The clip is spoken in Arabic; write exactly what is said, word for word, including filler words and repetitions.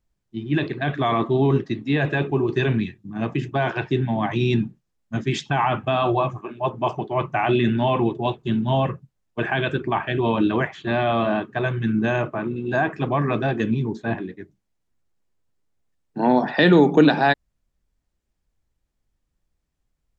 يجي لك الاكل على طول، تديها تاكل وترمي، ما فيش بقى غسيل مواعين، ما فيش تعب بقى وقف في المطبخ وتقعد تعلي النار وتوطي النار والحاجه تطلع حلوه ولا وحشه، كلام من ده. فالاكل بره ده جميل وسهل كده. ما هو حلو وكل حاجة.